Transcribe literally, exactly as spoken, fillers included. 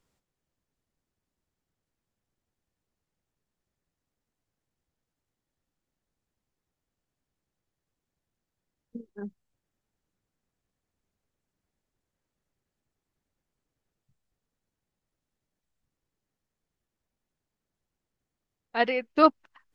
अरे तो